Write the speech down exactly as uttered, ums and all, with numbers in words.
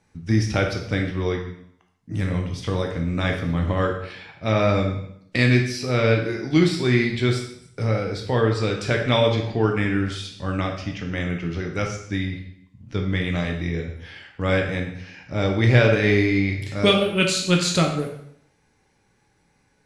these types of things really, you know, just are like a knife in my heart. Um, and it's uh, loosely just uh, as far as uh, technology coordinators are not teacher managers. That's the the main idea, right? And uh, we had a uh, well. Let's let's stop there.